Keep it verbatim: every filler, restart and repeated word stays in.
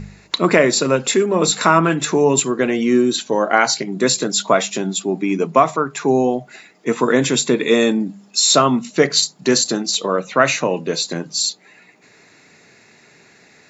Okay, so the two most common tools we're going to use for asking distance questions will be the buffer tool if we're interested in some fixed distance or a threshold distance,